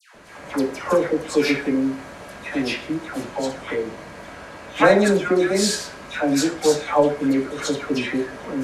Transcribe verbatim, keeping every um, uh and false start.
with perfect positioning to repeat and false state. Many improvements, and this was how to make a successful